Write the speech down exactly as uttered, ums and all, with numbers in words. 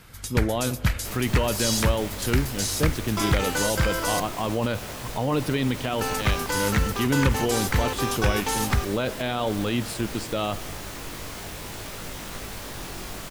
to the line pretty goddamn well too. You know, Spencer can do that as well, but uh, I want to I want it to be in Mikal's hands. You know, give him the ball in clutch situations. Let our lead superstar